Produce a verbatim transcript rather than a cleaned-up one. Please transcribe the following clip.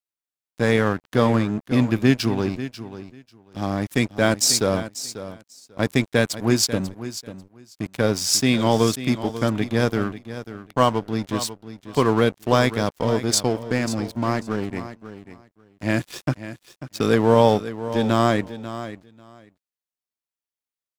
They are going individually. Uh, I think that's uh, I think that's wisdom, because seeing all those people come together probably just put a red flag up. Oh, this whole family's migrating, and so they were all denied.